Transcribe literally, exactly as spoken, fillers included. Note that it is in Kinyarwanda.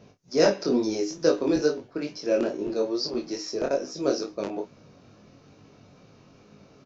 byatumye zidakomeza gukurikirana ingabo z'u Bugesera zimaze kwambuka